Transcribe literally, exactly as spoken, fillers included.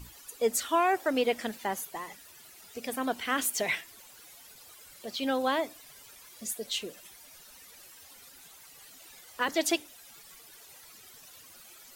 It's hard for me to confess that because I'm a pastor. But you know what? It's the truth. After taking